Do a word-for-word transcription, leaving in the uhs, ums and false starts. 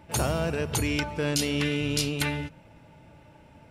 ತಾರಪ್ರೀತನೇ